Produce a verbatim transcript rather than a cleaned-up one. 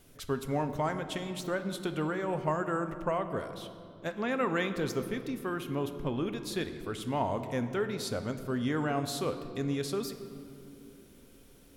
Experts warn climate change threatens to derail hard-earned progress. Atlanta ranked as the fifty-first most polluted city for smog and thirty-seventh for year-round soot in the Associated